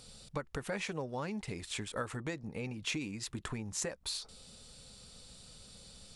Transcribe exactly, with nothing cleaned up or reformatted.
But professional wine tasters are forbidden any cheese between sips.